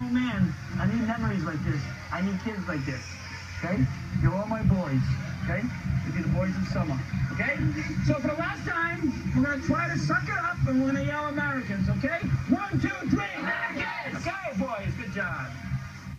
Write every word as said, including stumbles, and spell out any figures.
Oh man, I need memories like this. I need kids like this. Okay? You're all my boys. Okay? You'll be the boys of summer. Okay? So for the last time, we're going to try to suck it up and we're going to yell Americans. Okay? One, two, three, Americans! Okay, boys. Good job.